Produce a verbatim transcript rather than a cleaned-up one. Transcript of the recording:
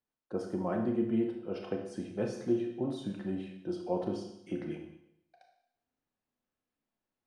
Das Gemeindegebiet erstreckt sich westlich und südlich des Ortes Edling.